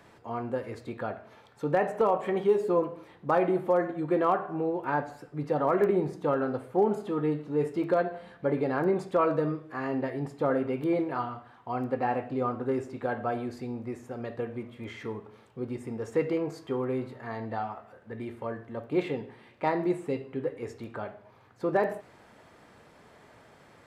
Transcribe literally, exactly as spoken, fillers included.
on the S D card. So that's the option here. So by default you cannot move apps which are already installed on the phone storage to the S D card, but you can uninstall them and uh, install it again uh, on the directly onto the S D card by using this uh, method which we showed, which is in the settings, storage, and uh, the default location can be set to the S D card. So that's